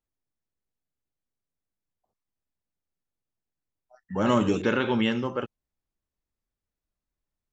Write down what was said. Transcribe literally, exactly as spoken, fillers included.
Bueno, yo te recomiendo